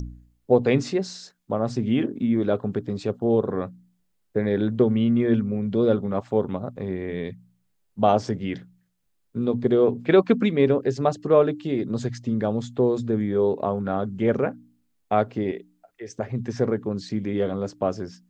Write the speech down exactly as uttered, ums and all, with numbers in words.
potencias van a seguir y la competencia por tener el dominio del mundo de alguna forma eh, va a seguir. No creo, creo que primero es más probable que nos extingamos todos debido a una guerra, a que esta gente se reconcilie y hagan las paces